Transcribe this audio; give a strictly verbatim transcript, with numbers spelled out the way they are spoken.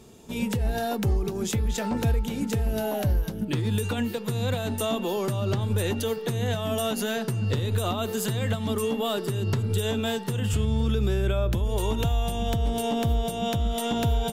की जय, बोलो शिव शंकर की जय। नीलकंठ पे रहता भोला लंबे छोटे आला से, एक हाथ से डमरू बाजे दूजे में त्रिशूल मेरा भोला।